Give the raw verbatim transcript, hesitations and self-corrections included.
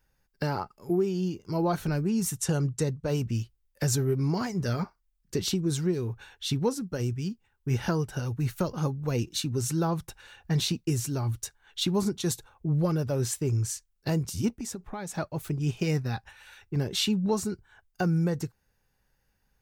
Now, we, my wife and I, we use the term dead baby as a reminder that she was real. She was a baby. We held her. We felt her weight. She was loved, and she is loved. She wasn't just one of those things. And you'd be surprised how often you hear that. You know, she wasn't a medical